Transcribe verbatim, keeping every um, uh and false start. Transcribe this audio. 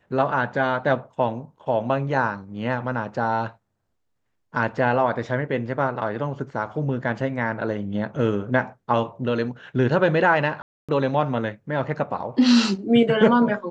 เราอาจจะแต่ของของบางอย่างเนี้ยมันอาจจะอาจจะเราอาจจะใช้ไม่เป็นใช่ป่ะเราอาจจะต้องศึกษาคู่มือการใช้งานอะไรอย่างเงี้ยเออนะเอาโดเรมอนหรือถ้าเป็นไม่ได้นะโดเรมอนมาเลยไม่เอาแค่กระเป๋า มีโดเรมอนเป็นของ